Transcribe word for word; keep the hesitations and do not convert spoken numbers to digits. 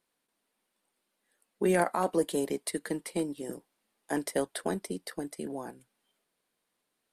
We are obligated to continue until twenty twenty-one.